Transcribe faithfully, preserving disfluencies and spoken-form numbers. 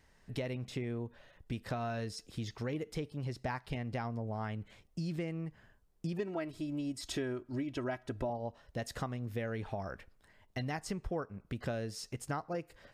getting to, because he's great at taking his backhand down the line, even even when he needs to redirect a ball that's coming very hard. And that's important, because it's not like